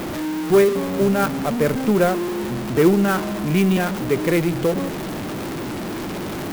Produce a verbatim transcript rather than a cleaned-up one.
fue una apertura de una línea de crédito